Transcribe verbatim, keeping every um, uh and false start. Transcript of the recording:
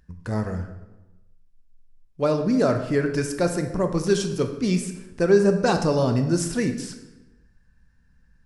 Ankara. While we are here discussing propositions of peace, there is a battle on in the streets.